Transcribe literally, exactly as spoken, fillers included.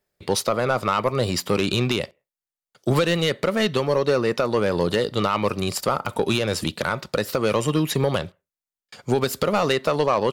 postavená v námornej histórii Indie. Uvedenie prvej domorodej lietadlovej lode do námorníctva ako í en es Vikrant predstavuje rozhodujúci moment. Vôbec prvá lietadlová loď